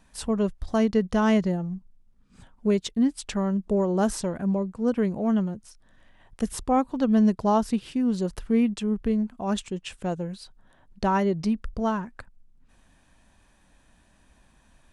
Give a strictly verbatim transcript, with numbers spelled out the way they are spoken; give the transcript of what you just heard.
sort of plated diadem, which in its turn bore lesser and more glittering ornaments that sparkled amid the glossy hues of three drooping ostrich feathers, dyed a deep black.